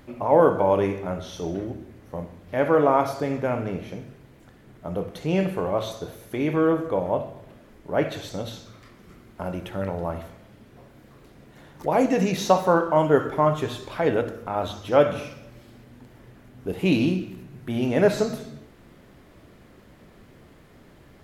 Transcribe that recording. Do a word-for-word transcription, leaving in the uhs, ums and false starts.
our body and soul from everlasting damnation, and obtain for us the favour of God, righteousness, and eternal life. Why did he suffer under Pontius Pilate as judge? That he, being innocent,